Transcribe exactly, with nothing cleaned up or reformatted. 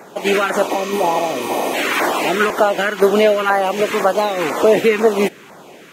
दीवार से पानी आ रहा है, हम लोग का घर डूबने वाला है, हम लोग को बचाओ।